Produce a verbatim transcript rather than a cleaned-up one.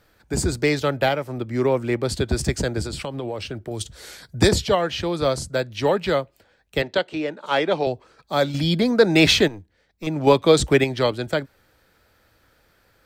This is based on data from the Bureau of Labor Statistics, and this is from the Washington Post. This chart shows us that Georgia, Kentucky, and Idaho are leading the nation in workers quitting jobs. In fact,